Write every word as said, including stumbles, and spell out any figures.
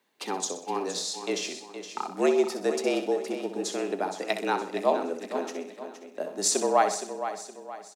Council on this issue. Uh, bringing to the table people concerned about the economic development of the country, the, the civil rights, civil rights, civil rights.